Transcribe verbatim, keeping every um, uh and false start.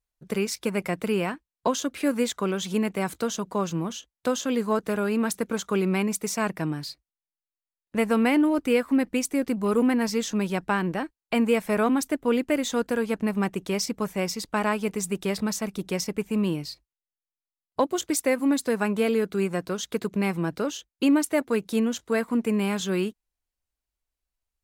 τρία και δεκατρία, όσο πιο δύσκολος γίνεται αυτός ο κόσμος, τόσο λιγότερο είμαστε προσκολλημένοι στη σάρκα μας. Δεδομένου ότι έχουμε πίστη ότι μπορούμε να ζήσουμε για πάντα, ενδιαφερόμαστε πολύ περισσότερο για πνευματικές υποθέσεις παρά για τις δικές μας σαρκικές επιθυμίες. Όπως πιστεύουμε στο Ευαγγέλιο του Ύδατος και του Πνεύματος, είμαστε από εκείνους που έχουν τη νέα ζωή.